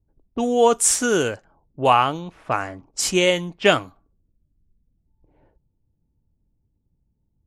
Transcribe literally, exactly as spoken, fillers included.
多次往返签证。